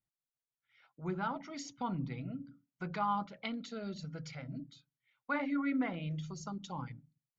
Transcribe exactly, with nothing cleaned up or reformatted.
Without responding, the guard entered the tent, where he remained for some time.